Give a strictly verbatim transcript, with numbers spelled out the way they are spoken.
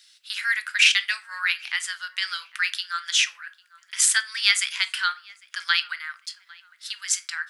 He heard a crescendo roaring as of a billow breaking on the shore. As suddenly as it had come, the light went out. He was in darkness.